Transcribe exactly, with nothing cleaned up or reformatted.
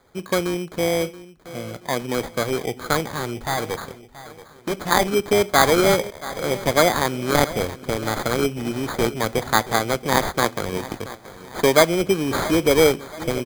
میکنیم که آزمایشگاهی اوکراین امن‌تر بشه. یه طرحیه که برای ارتقای امنیته که مثلا یک ویروس یک ماده خطرناک نشر نکنه. صحبت اینه که روسیه داره